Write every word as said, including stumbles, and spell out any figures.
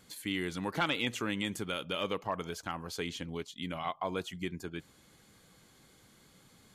fears. And we're kind of entering into the, the other part of this conversation, which, you know, I'll, I'll let you get into the